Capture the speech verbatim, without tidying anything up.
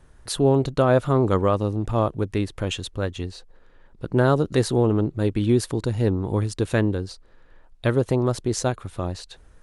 sworn to die of hunger rather than part with these precious pledges. But now that this ornament may be useful to him or his defenders, everything must be sacrificed.